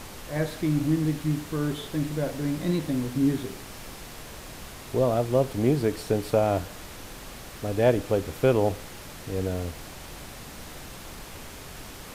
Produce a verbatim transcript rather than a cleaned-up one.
asking when did you first think about doing anything with music? Well, I've loved music since uh, my daddy played the fiddle, and uh,